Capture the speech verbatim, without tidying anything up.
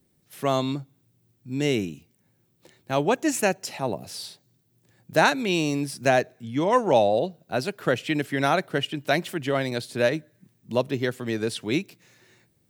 from me. Now, what does that tell us? That means that your role as a Christian, if you're not a Christian, thanks for joining us today. Love to hear from you this week.